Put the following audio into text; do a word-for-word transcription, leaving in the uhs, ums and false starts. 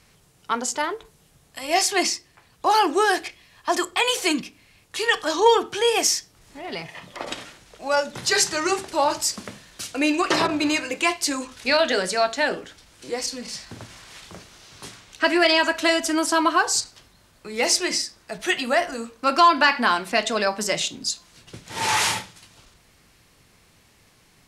Understand? Uh, yes, miss. Oh, I'll work. I'll do anything. Clean up the whole place. Really? Well, just the rough parts. I mean, what you haven't been able to get to. You'll do as you're told. Yes, miss. Have you any other clothes in the summer house? Well, yes, miss. Uh, pretty wet, though. Well, go on back now and fetch all your possessions.